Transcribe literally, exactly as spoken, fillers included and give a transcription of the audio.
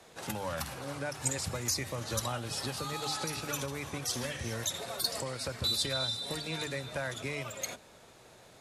floor. And that miss by Yusif Al-Jamal is just an illustration of the way things went here for Santa Lucia for nearly the entire game.